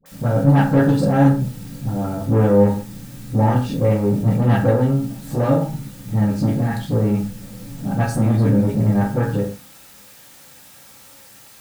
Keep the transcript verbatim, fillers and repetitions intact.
uh, in-app purchase ad uh, will launch a, an in-app billing flow, and so you can actually uh, ask the user to make an in-app purchase.